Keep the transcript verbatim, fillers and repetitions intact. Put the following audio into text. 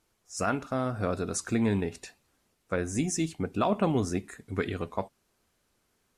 Sandra hörte das Klingeln nicht, weil sie sich mit lauter Musik über ihre Kopfhörer